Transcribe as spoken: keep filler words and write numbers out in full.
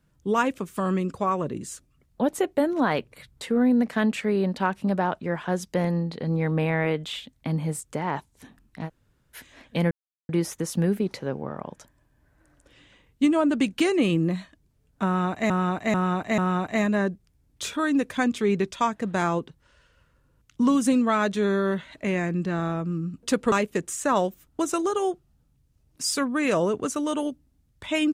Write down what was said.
life-affirming qualities. What's it been like touring the country and talking about your husband and your marriage and his death and introduce this movie to the world? You know, in the beginning, uh, uh, uh, uh, Anna, touring the country to talk about losing Roger and um, to life itself was a little surreal. It was a little painful.